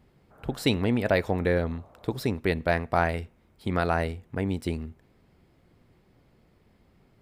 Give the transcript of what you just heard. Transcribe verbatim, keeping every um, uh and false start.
ทุกสิ่งไม่มีอะไรคงเดิมทุกสิ่งเปลี่ยนแปลงไปหิมาลัยไม่มีจริง